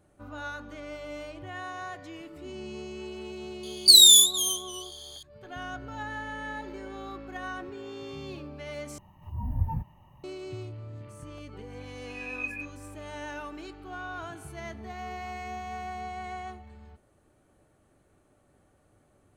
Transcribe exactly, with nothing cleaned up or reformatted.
Vadeira de fio, trabalho pra mim vestir. Se Deus do céu me conceder